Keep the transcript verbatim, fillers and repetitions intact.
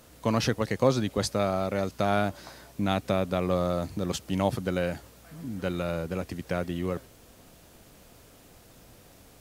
Conosce qualche cosa di questa realtà nata dal, dallo spin-off delle, del, dell'attività di U R